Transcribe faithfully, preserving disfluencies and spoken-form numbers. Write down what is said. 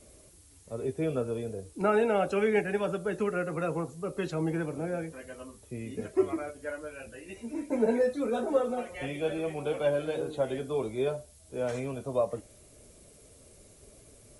ਇੱਥੇ ਹੁੰਦਾ ਚੌਵੀ ਘੰਟੇ ਨਾ ਨਹੀਂ ਨਾ ਚੌਵੀ ਘੰਟੇ ਨਹੀਂ ਬਸ ਇੱਥੋਂ ਟਰੈਕਟਰ ਫੜਿਆ ਹੁਣ ਆਪੇ ਸ਼ਾਮੀ ਕਿਤੇ ਵੜਨਾ ਜਾ ਕੇ ਠੀਕ ਹੈ ਨਹੀਂ ਝੂਠ ਕਾ ਮਾਰਨਾ ਠੀਕ ਹੈ ਜੀ ਮੁੰਡੇ ਪੈਸੇ ਛੱਡ ਕੇ ਦੌੜ ਗਏ ਆ ਤੇ ਅਸੀਂ ਹੁਣ ਇੱਥੋਂ ਵਾਪਸ